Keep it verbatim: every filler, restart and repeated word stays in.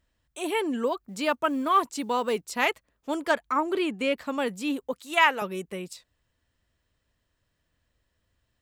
एहन लोक जे अपन नौह चिबबैत छथि हुनकर अङ्गुरी देखि हमर जीह ओकिआए लगैत अछि।